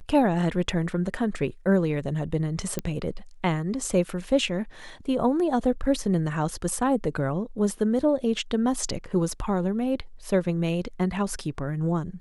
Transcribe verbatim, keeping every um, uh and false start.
Kara had returned from the country earlier than had been anticipated, and, save for Fisher, the only other person in the house beside the girl was the middle-aged domestic who was parlor-maid, serving-maid, and housekeeper in one.